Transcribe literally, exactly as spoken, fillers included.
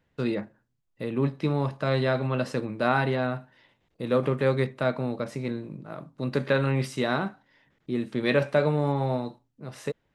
día. El último está ya como en la secundaria, el otro creo que está como casi que en- a punto de entrar a la universidad, y el primero está como, no sé,